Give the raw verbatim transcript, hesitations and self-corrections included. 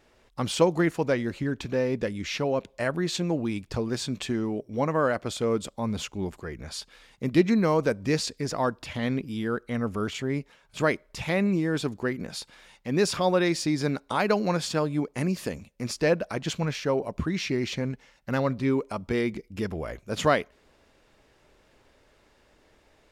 I'm so grateful that you're here today, that you show up every single week to listen to one of our episodes on the School of Greatness. And did you know that this is our ten-year anniversary? That's right, ten years of greatness. And this holiday season, I don't want to sell you anything. Instead, I just want to show appreciation, and I want to do a big giveaway. That's right.